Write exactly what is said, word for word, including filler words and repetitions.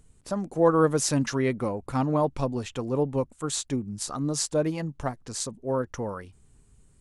Some quarter of a century ago, Conwell published a little book for students on the study and practice of oratory.